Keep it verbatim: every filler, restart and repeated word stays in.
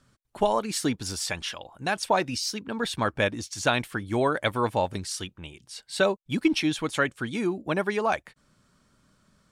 Quality sleep is essential, and that's why the Sleep Number Smart Bed is designed for your ever-evolving sleep needs. So you can choose what's right for you whenever you like.